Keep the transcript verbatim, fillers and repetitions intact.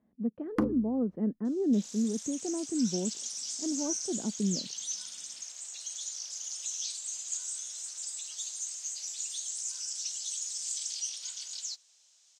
The cannonballs and ammunition were taken out in boats and hoisted up inlet.